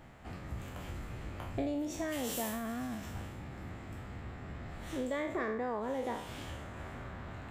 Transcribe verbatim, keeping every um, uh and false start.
อันนี้ไม่ใช่จ้าได้สามดอกอะไรจ้ะ